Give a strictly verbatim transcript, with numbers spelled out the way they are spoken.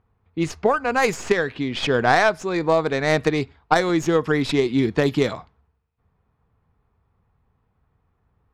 He's sporting a nice Syracuse shirt. I absolutely love it. And Anthony, I always do appreciate you. Thank you.